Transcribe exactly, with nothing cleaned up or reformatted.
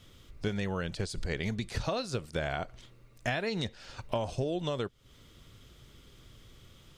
than they were anticipating. And because of that, adding a whole nother